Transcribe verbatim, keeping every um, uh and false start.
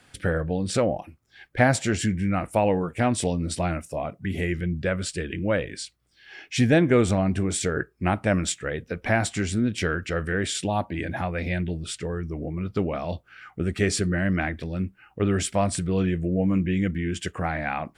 parable, and so on. Pastors who do not follow her counsel in this line of thought behave in devastating ways. She then goes on to assert, not demonstrate, that pastors in the church are very sloppy in how they handle the story of the woman at the well, or the case of Mary Magdalene, or the responsibility of a woman being abused to cry out,